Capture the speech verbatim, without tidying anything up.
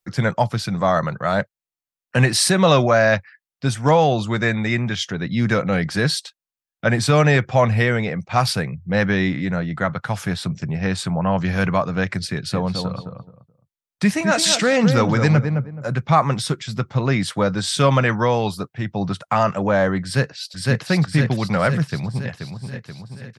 in an office environment, right? And it's similar where there's roles within the industry that you don't know exist. And it's only upon hearing it in passing, maybe, you know, you grab a coffee or something, you hear someone, oh, have you heard about the vacancy at so-and-so? So. Do you think Do you that's think strange, that's strange, though, within, though, within a, a department such as the police, where there's so many roles that people just aren't aware exist? exist You'd think exist, people would know exist, everything, wouldn't exist, they? Wouldn't they? Wouldn't they?